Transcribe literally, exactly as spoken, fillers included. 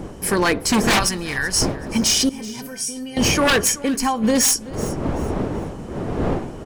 for like two thousand years, and she had never seen me in shorts until this